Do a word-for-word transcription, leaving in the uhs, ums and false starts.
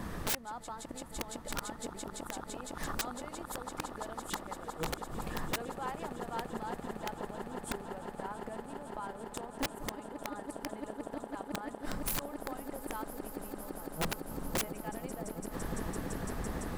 રવિવારે અમદાવાદમાં ઠંડા પવનનું જોર વધતા ગરમીનો પારો ચોત્રીસ પોઈન્ટ પાંચ અને લઘુત્તમ તાપમાન સોળ પોઈન્ટ સાત ડિગ્રી નોંધાયું, જેને કારણે